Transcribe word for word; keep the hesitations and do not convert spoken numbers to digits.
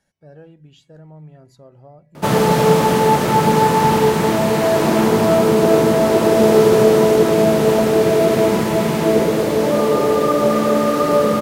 برای بیشتر ما میانسال‌ها